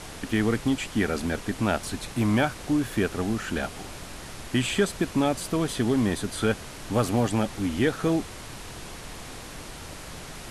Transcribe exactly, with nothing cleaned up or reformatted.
и воротнички размер пятнадцать и мягкую фетровую шляпу. Исчез пятнадцатого сего месяца, возможно, уехал